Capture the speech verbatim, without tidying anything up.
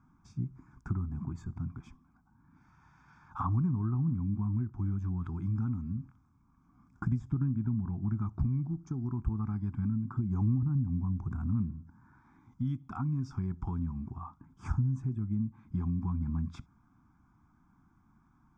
드러내고 있었던 것입니다. 아무리 놀라운 영광을 보여주어도 인간은 그리스도를 믿음으로 우리가 궁극적으로 도달하게 되는 그 영원한 영광보다는 이 땅에서의 번영과 현세적인 영광에만 집